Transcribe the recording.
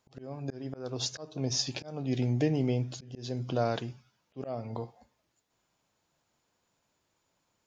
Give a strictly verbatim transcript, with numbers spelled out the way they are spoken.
Proprio deriva dallo stato messicano di rinvenimento degli esemplari, Durango.